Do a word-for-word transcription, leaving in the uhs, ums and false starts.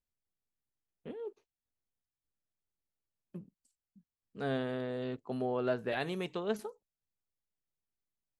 Mm, eh, como las de anime y todo eso.